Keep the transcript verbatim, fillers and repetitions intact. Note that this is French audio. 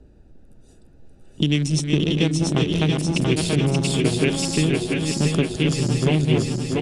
Il existait également un plan d'investigation sur Bercy, l'entreprise vendue.